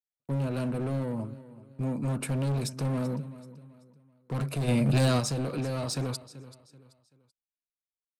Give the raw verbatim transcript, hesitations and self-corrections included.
apuñalándolo mu- mucho en el estómago porque le daba celo- le daba celos.